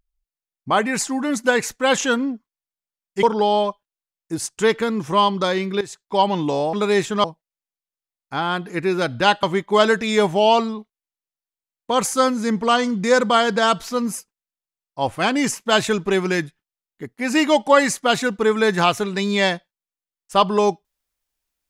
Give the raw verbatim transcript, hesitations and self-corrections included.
My dear students, the expression law is taken from the English common law, and it is a deck of equality of all persons, implying thereby the absence of any special privilege, कि किसी को कोई special privilege हासिल नहीं है, सब लोग